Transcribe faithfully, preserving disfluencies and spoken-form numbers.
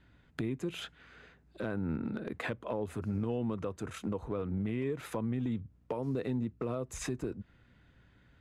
Peter. En ik heb al vernomen dat er nog wel meer familiebanden in die plaat zitten.